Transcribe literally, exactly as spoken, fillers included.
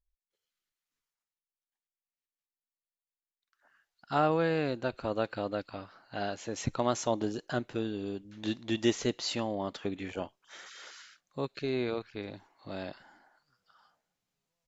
Ah ouais, d'accord, d'accord, d'accord. Ah, c'est c'est comme un sort de, un peu de, de- de déception ou un truc du genre. Ok, ok, ouais.